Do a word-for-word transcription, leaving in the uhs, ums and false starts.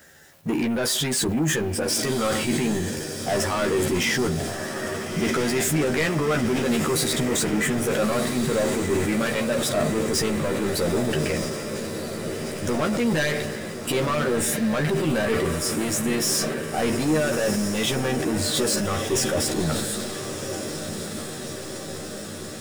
The industry solutions are still not hitting as hard as they should. Because if we again go and build an ecosystem of solutions that are not interoperable, we might end up starting with the same problems all over again. The one thing that came out of multiple narratives is this idea that measurement is just not discussed enough.